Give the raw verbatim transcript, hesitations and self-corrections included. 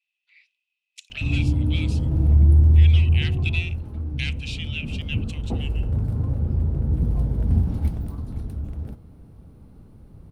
And listen, listen. You know, after that, after she left, she never talked to me again.